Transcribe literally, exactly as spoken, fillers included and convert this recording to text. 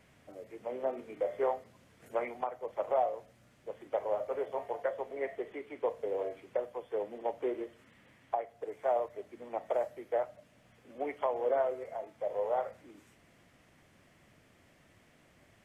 Es decir, no hay una limitación, no hay un marco cerrado. Los interrogatorios son por casos muy específicos, pero el fiscal José Domingo Pérez ha expresado que tiene una práctica muy favorable a interrogar y